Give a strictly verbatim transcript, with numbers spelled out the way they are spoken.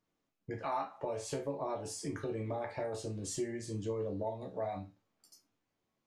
With art by several artists including Mark Harrison, the series enjoyed a long run.